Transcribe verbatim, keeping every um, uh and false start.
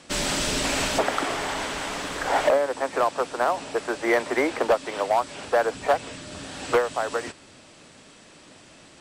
And attention all personnel, this is the N T D conducting the launch status check. Verify ready.